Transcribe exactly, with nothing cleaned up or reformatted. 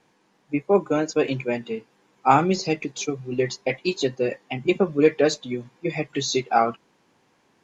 Before guns were invented, armies had to throw bullets at each other and if a bullet touched you, you had to sit out.